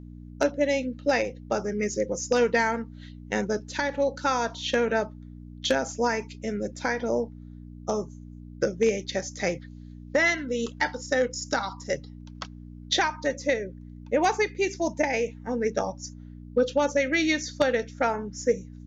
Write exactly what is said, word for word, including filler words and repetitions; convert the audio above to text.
Opening played, but the music was slowed down, and the title card showed up just like in the title of the V H S tape. Then the episode started. Chapter two. It was a peaceful day on the docks, which was a reused footage from